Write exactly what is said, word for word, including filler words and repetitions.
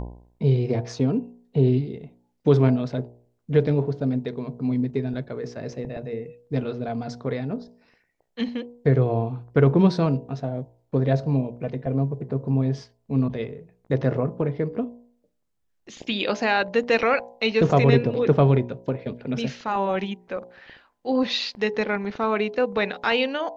eh, de acción, eh, pues bueno, o sea, yo tengo justamente como que muy metida en la cabeza esa idea de, de los dramas coreanos, Ujú. pero, pero ¿cómo son? O sea, ¿podrías como platicarme un poquito cómo es uno de, de terror, por ejemplo? Sí, o sea, de terror, Tu ellos tienen favorito, tu mu- favorito, por ejemplo, no mi sé. favorito. Ush, de terror, mi favorito. Bueno, hay uno